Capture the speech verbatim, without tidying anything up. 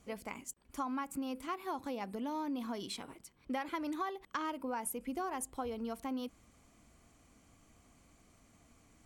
گرفته است تا متن طرح آقای عبدالله نهایی شود. در همین حال ارگ و سپیدار از پایان یافتن